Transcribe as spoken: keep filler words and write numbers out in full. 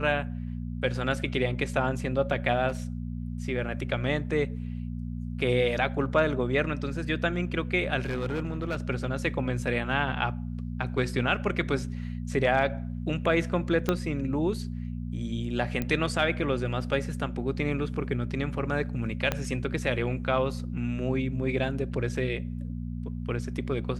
personas que creían que estaban siendo atacadas cibernéticamente, que era culpa del gobierno. Entonces yo también creo que alrededor del mundo las personas se comenzarían a, a, a cuestionar, porque pues sería un país completo sin luz y la gente no sabe que los demás países tampoco tienen luz porque no tienen forma de comunicarse. Siento que se haría un caos muy, muy grande por ese, por ese tipo de cosas.